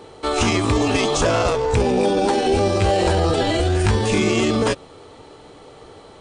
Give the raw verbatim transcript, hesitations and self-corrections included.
kivuli chako